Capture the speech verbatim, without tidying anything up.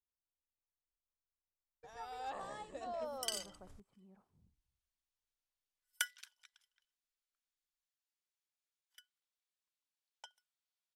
Захватить мир.